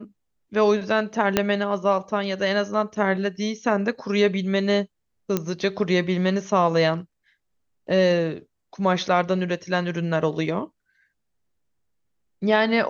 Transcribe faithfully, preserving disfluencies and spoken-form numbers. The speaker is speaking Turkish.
ve o yüzden terlemeni azaltan ya da en azından terlediysen de kuruyabilmeni, hızlıca kuruyabilmeni sağlayan e, kumaşlardan üretilen ürünler oluyor. Yani